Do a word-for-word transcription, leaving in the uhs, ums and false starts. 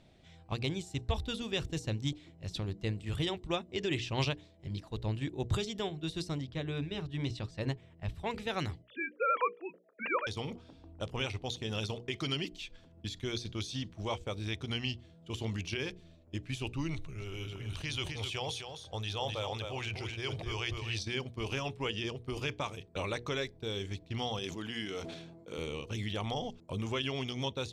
organise ses portes ouvertes samedi sur le thème du réemploi et de l'échange. Un micro tendu au président de ce syndicat, le maire du Mets-sur-Seine, Franck Vernin. Raison. La première, je pense qu'il y a une raison économique, puisque c'est aussi pouvoir faire des économies sur son budget. Et puis surtout une, euh, une prise de conscience en disant, en disant bah, on n'est pas obligé de jeter, on peut réutiliser, on peut réemployer, on peut réparer. Alors la collecte effectivement évolue euh, régulièrement. Alors, nous voyons une augmentation